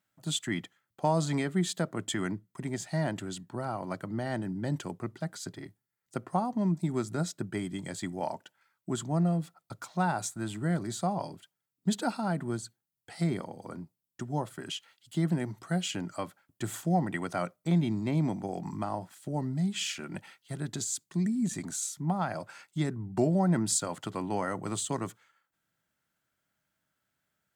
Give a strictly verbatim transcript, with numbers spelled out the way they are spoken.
the street, pausing every step or two and putting his hand to his brow like a man in mental perplexity. The problem he was thus debating as he walked was one of a class that is rarely solved. Mister Hyde was pale and dwarfish. He gave an impression of deformity without any nameable malformation. He had a displeasing smile. He had borne himself to the lawyer with a sort of